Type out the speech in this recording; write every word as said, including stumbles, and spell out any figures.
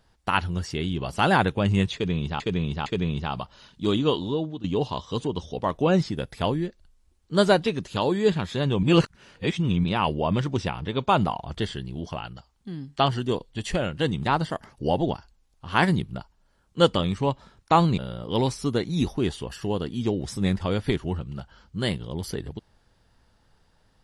达成个协议吧，咱俩这关系确定一下，确定一下，确定一下吧。有一个俄乌的友好合作的伙伴关系的条约。那在这个条约上，实际上就明了，哎，你们呀，我们是不想这个半岛啊，这是你乌克兰的，嗯，当时就就确认这你们家的事儿，我不管，还是你们的。那等于说，当你俄罗斯的议会所说的一九五四年条约废除什么的，那个俄罗斯也就不。